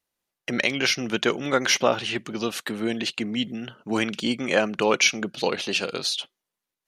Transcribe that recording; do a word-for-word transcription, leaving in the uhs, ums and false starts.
Im Englischen wird der umgangssprachliche Begriff gewöhnlich gemieden, wohingegen er im Deutschen gebräuchlicher ist.